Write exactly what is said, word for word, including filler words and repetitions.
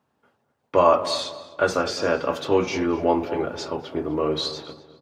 But as I said, I've told you the one thing that has helped me the most.